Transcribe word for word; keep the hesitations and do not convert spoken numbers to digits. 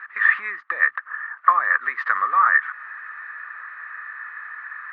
If he is dead, I at least am alive.